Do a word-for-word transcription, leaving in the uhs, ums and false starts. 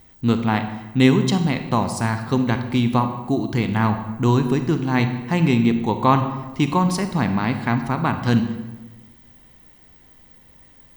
Ngược lại, nếu cha mẹ tỏ ra không đặt kỳ vọng cụ thể nào đối với tương lai hay nghề nghiệp của con thì con sẽ thoải mái khám phá bản thân.